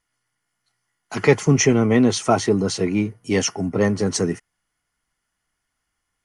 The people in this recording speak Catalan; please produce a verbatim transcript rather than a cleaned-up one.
Aquest funcionament és fàcil de seguir i es comprèn sense dificultat.